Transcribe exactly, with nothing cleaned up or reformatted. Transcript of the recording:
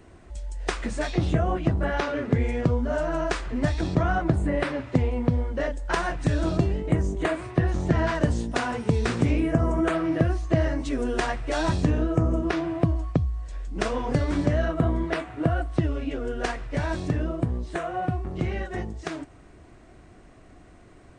Cause I can show you about a real love, and I can promise anything that I do is just to satisfy you. He don't understand you like I do. No, he'll never make love to you like I do. So give it to me.